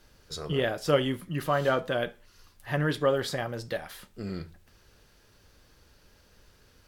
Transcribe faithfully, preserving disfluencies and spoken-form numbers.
Yeah, so you you find out that Henry's brother Sam is deaf. Mm.